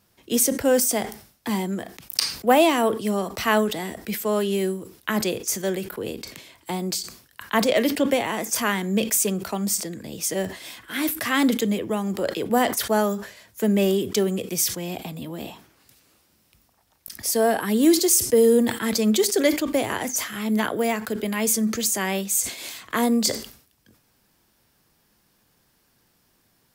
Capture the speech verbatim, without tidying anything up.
You're supposed to um, weigh out your powder before you add it to the liquid and add it a little bit at a time, mixing constantly. So I've kind of done it wrong, but it works well for me doing it this way anyway. So I used a spoon, adding just a little bit at a time. That way I could be nice and precise. And